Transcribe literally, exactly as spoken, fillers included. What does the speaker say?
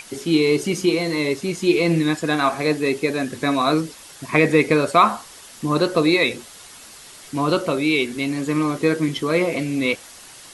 سي سي سي ان سي سي ان مثلا، او حاجات زي كده، انت فاهم قصدي؟ حاجات زي كده صح؟ ما هو ده الطبيعي، ما هو ده الطبيعي، لان زي ما أنا قلت لك من شويه ان